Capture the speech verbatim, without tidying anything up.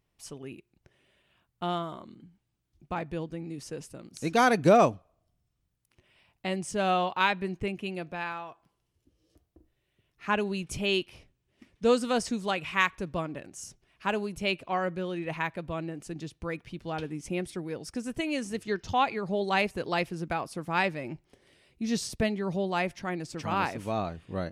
obsolete um, by building new systems. They got to go. And so I've been thinking about how do we take those of us who've like hacked abundance, how do we take our ability to hack abundance and just break people out of these hamster wheels? Because the thing is, if you're taught your whole life that life is about surviving, you just spend your whole life trying to survive. Trying to survive, right.